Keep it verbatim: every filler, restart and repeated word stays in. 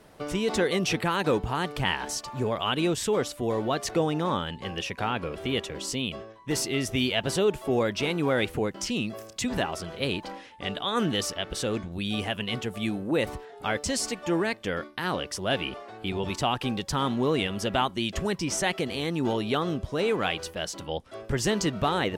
Theater in Chicago podcast, your audio source for what's going on in the Chicago theater scene. This is the episode for January fourteenth, two thousand eight, and on this episode we have an interview with artistic director Alex Levy. He will be talking to Tom Williams about the twenty-second Annual Young Playwrights Festival presented by the